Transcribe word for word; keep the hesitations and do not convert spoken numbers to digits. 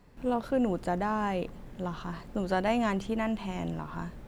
แล้วคือหนูจะได้เหรอคะหนูจะได้งานที่นั่นแทนเหรอคะ